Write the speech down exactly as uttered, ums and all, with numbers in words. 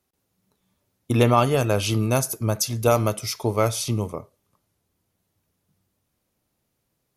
Il est marié à la gymnaste Matylda Matoušková-Šinová.